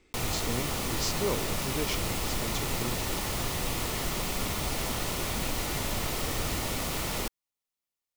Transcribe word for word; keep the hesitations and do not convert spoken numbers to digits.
Stamp is still a tradition in Spencer County.